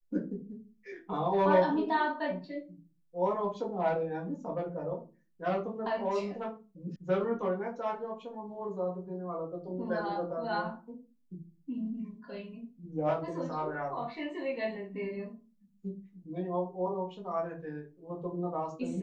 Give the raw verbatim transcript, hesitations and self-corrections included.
हाँ, और और ऑप्शन, अमिताभ बच्चन। और ऑप्शन आ रहे हैं अभी, सब्र करो यार तुमने। और अच्छा। मतलब जरूरी थोड़ी ना चार ही ऑप्शन हम और ज्यादा देने वाला था, तुमने पहले ही वाह बता दिया। वाह। हम्म हम्म, कोई नहीं। यार मैं तुम्हें सोच रही सारा हूँ याद है। ऑप्शन से भी गलत दे रहे हो। नहीं, और और ऑप्शन आ रहे थे, वो तुमने रास्ते में इस